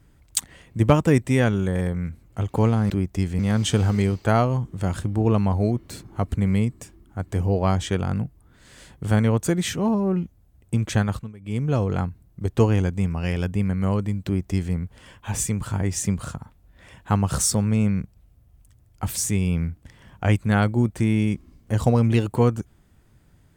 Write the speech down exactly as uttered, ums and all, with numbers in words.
דיברת איתי על, על כל האינטואיטיבי, עניין של המיותר והחיבור למהות הפנימית, הטהורה שלנו. ואני רוצה לשאול אם כשאנחנו מגיעים לעולם, בתור ילדים, הרי ילדים הם מאוד אינטואיטיביים, השמחה היא שמחה, המחסומים אפסיים, ההתנהגות היא, איך אומרים, לרקוד